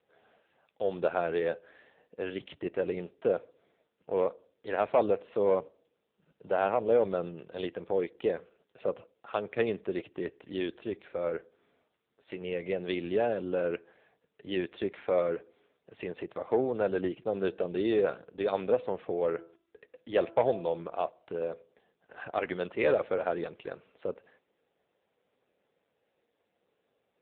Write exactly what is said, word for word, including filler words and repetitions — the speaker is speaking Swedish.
om det här är riktigt eller inte. Och i det här fallet så, det här handlar ju om en, en liten pojke, så att han kan ju inte riktigt ge uttryck för sin egen vilja eller ge uttryck för sin situation eller liknande, utan det är ju det är andra som får hjälpa honom att eh, argumentera för det här egentligen. Så att